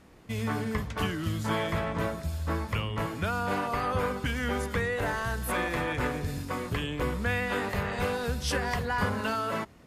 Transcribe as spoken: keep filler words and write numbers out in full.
Accusing, no, no, più speranze in me c'è la notte.